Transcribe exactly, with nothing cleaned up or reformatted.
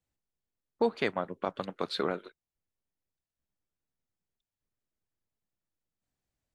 Por que, mano? O Papa não pode ser brasileiro?